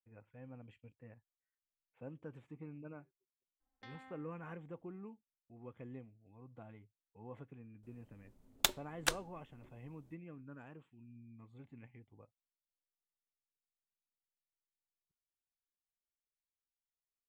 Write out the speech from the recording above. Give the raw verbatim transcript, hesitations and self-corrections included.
فاهم، انا مش مرتاح. فانت تفتكر ان انا يا اسطى اللي هو انا عارف ده كله وبكلمه وبرد عليه وهو فاكر ان الدنيا تمام. فانا عايز اواجهه عشان افهمه الدنيا وان انا عارف ونظرتي ناحيته بقى.